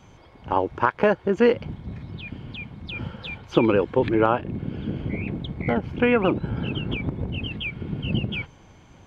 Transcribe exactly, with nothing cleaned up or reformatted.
alpaca, is it? Somebody will put me right. There's three of them.